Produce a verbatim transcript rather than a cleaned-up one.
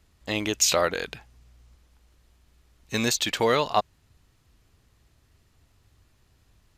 and get started. In this tutorial, I'll